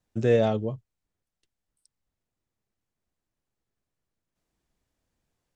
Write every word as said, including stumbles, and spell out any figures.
de agua.